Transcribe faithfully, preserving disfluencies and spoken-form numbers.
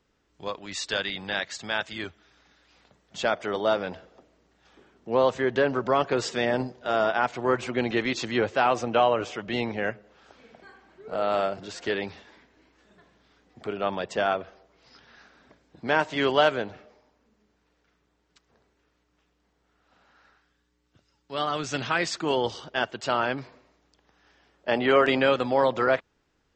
what we study next. Matthew chapter eleven. Well, if you're a Denver Broncos fan, uh, afterwards we're going to give each of you one thousand dollars for being here. Uh, just kidding. Put it on my tab. Matthew eleven. Well, I was in high school at the time, and you already know the moral direction